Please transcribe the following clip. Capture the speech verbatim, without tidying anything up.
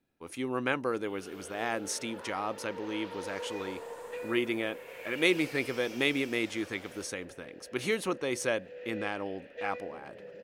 If you remember, there was it was that, and Steve Jobs, I believe, was actually reading it, and it made me think of it. Maybe it made you think of the same things. But here's what they said in that old Apple ad.